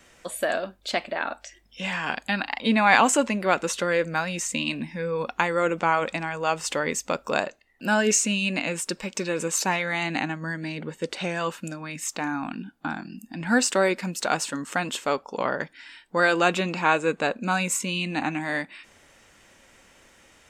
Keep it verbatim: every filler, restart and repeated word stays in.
So check it out. Yeah. And, you know, I also think about the story of Melusine, who I wrote about in our Love Stories booklet. Melusine is depicted as a siren and a mermaid with a tail from the waist down. Um, and her story comes to us from French folklore, where a legend has it that Melusine and her